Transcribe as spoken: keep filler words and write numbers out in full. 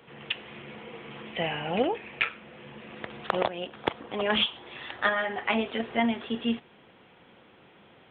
So, oh wait, anyway, um, I had just done a T T